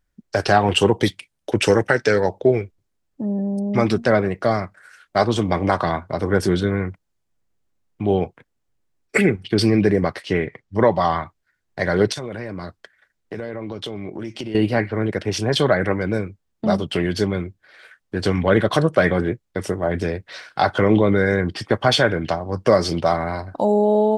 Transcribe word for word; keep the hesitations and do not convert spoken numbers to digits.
나 대학원 졸업이 곧 졸업할 때여갖고 그만둘 음, 때가 되니까 나도 좀 막 나가. 나도 그래서 요즘 뭐 교수님들이 막 그렇게 물어봐. 그러니까 요청을 해. 막 이런 이런 거 좀 우리끼리 얘기하기 그러니까 대신 해줘라 이러면은 응, 나도 좀 요즘은 이제 좀 머리가 커졌다 이거지. 그래서 막 이제 아 그런 거는 직접 하셔야 된다. 못 도와준다. 어,